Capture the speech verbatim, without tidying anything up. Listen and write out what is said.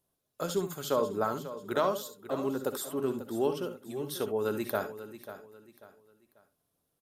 És un fesol blanc, gros, amb una textura untuosa i un sabor delicat.